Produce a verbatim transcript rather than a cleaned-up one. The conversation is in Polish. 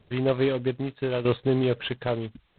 winowej obietnicy radosnymi okrzykami.